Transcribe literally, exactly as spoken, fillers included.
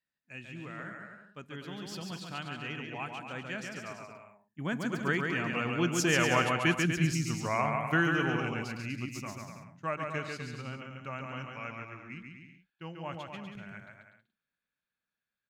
as you are, but there's only so much time in the day to watch and digest it all. You went through the breakdown, but I would say I watched bits and pieces of Raw, very little N X T, but some. Try to catch some Dynamite live every week. Don't watch Impact.